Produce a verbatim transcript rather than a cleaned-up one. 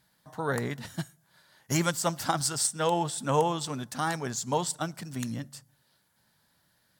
parade. Even sometimes the snow snows when the time when it's most inconvenient.